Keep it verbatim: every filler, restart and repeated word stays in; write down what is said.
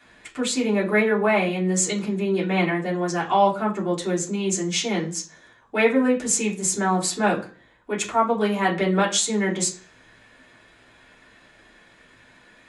proceeding a greater way in this inconvenient manner than was at all comfortable to his knees and shins, Waverley perceived the smell of smoke, which probably had been much sooner dis-